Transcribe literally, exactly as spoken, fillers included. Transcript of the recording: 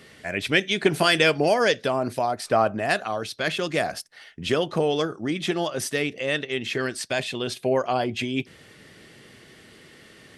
Management. You can find out more at don fox dot net. Our special guest, Jill Kohler, Regional Estate and Insurance Specialist for I G.